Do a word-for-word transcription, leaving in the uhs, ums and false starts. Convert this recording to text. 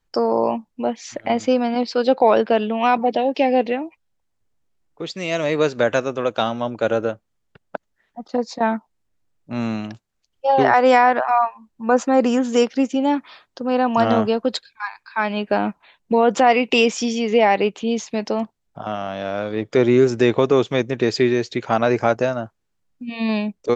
तो बस हाँ। ऐसे ही मैंने सोचा कॉल कर लूँ। आप बताओ क्या कर रहे हो? कुछ नहीं यार, वही बस बैठा था, थोड़ा काम वाम कर रहा था। अच्छा अच्छा। हम्म। यार तू? अरे यार अ, बस मैं रील्स देख रही थी ना, तो मेरा मन हो हाँ। गया कुछ खा, खाने का। बहुत सारी टेस्टी चीजें आ रही थी इसमें तो। हाँ यार, एक तो रील्स देखो तो उसमें इतनी टेस्टी टेस्टी खाना दिखाते हैं ना। हम्म। तो